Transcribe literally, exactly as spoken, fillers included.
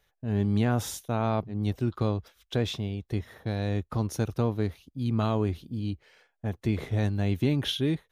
miasta, nie tylko wcześniej tych koncertowych i małych, i tych największych,